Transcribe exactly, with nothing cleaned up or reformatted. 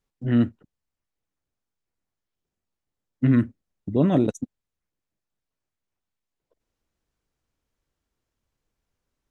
مم. مم. دون ولا اسم؟